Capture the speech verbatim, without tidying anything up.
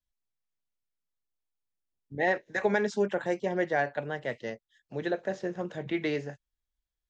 मैं देखो, मैंने सोच रखा है कि हमें जा करना क्या क्या है। मुझे लगता है सिंस हम थर्टी डेज